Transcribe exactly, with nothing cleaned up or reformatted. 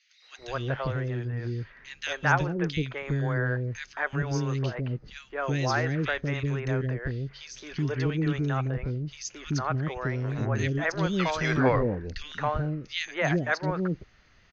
what the hell are we gonna do? And that was the game where everyone was like, yo, why is Fred VanVleet out there? He's literally doing nothing. He's not scoring. What if everyone's calling him? Calling, yeah, everyone's